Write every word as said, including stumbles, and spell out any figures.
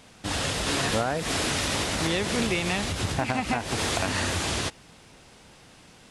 Right? Beautiful dinner.